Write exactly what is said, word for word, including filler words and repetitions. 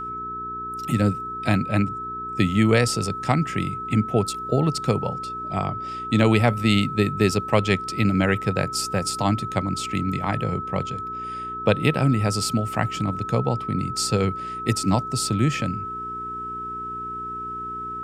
you know, and and the U S as a country imports all its cobalt. Uh, you know, we have the, the there's a project in America that's that's starting to come on stream, the Idaho project, but it only has a small fraction of the cobalt we need. So it's not the solution.